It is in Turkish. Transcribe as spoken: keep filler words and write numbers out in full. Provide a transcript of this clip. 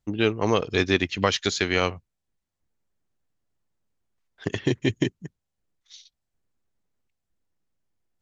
Biliyorum ama Red Dead iki başka seviye abi.